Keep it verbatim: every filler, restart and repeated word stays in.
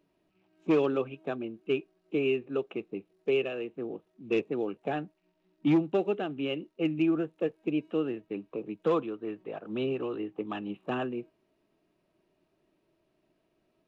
geológicamente qué es lo que se espera de ese, de ese volcán. Y un poco también el libro está escrito desde el territorio, desde Armero, desde Manizales.